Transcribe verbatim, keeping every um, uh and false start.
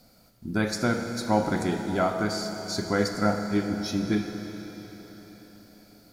Dexter scopre che Yates sequestra e uccide